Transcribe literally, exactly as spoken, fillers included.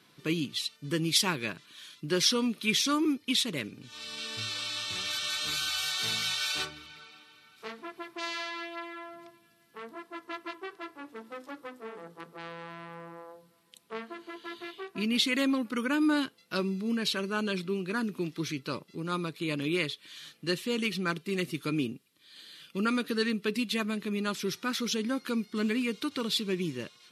País, de nissaga, de som qui som i serem. Iniciarem el programa amb unes sardanes d'un gran compositor, un home que ja no hi és, de Félix Martínez i Comín. Un home que de ben petit ja va encaminar els seus passos allò que emplanaria tota la seva vida,